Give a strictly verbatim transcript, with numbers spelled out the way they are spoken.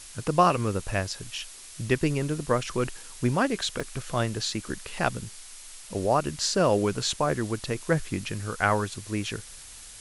At the bottom of the passage, dipping into the brushwood, we might expect to find a secret cabin, a wadded cell where the Spider would take refuge in her hours of leisure.